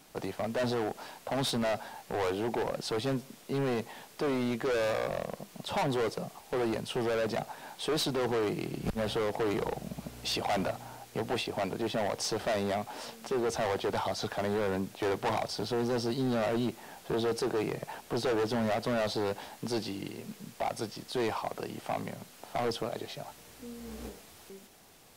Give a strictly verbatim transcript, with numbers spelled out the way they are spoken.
的地方。但是我同时呢，我如果首先，因为对于一个创作者或者演出者来讲，随时都会应该说会有喜欢的，有不喜欢的，就像我吃饭一样，这个菜我觉得好吃，可能也有人觉得不好吃，所以这是因人而异。所以说这个也不是特别重要，重要是自己把自己最好的一方面发挥出来就行了。